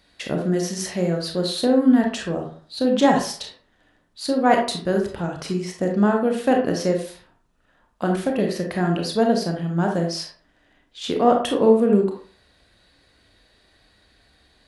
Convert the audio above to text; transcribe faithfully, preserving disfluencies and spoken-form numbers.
of Missus Hales was so natural, so just, so right to both parties that Margaret felt as if, on Frederick's account as well as on her mother's, she ought to overlook